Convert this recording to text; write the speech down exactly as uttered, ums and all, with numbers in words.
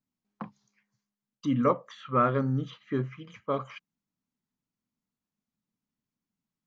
Die Loks waren nicht für Vielfach